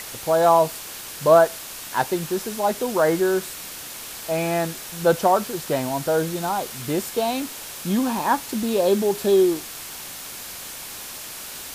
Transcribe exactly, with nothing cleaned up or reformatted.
the playoffs. But I think this is like the Raiders and the Chargers game on Thursday night. This game, you have to be able to